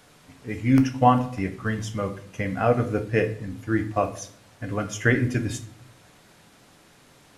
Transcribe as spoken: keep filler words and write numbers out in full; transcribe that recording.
A huge quantity of green smoke came out of the pit in three puffs, and went straight into the